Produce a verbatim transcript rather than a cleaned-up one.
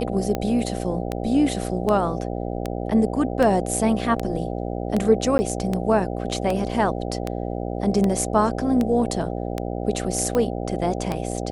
It was a beautiful, beautiful world, and the good birds sang happily and rejoiced in the work which they had helped, and in the sparkling water which was sweet to their taste.